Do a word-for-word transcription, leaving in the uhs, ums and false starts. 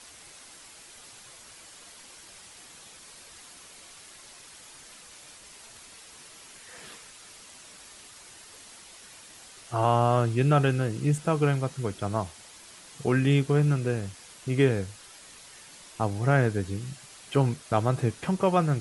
아, 옛날에는 인스타그램 같은 거 있잖아. 올리고 했는데, 이게, 아, 뭐라 해야 되지? 좀 남한테 평가받는